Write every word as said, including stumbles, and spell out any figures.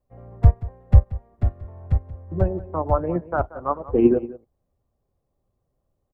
من این سامانه ثبت نام غیر